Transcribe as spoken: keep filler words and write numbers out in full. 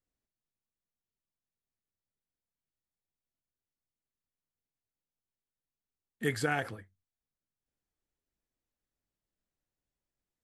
Exactly.